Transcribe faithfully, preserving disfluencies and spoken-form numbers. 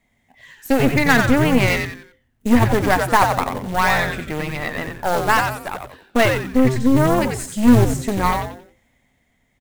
So if you're not doing it, you have to address that problem. Why aren't you doing it? And all that stuff. But there's no excuse to not